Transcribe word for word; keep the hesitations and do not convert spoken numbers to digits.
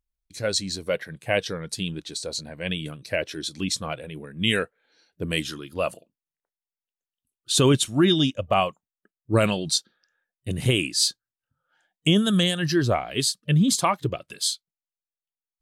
because he's a veteran catcher on a team that just doesn't have any young catchers, at least not anywhere near the major league level. So it's really about Reynolds and Hayes. In the manager's eyes, and he's talked about this,